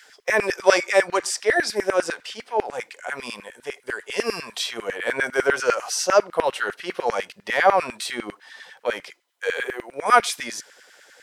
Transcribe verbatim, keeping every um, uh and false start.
And, like, and what scares me, though, is that people, like, I mean, they, they're into it, and then there's a subculture of people, like, down to, like, uh, watch these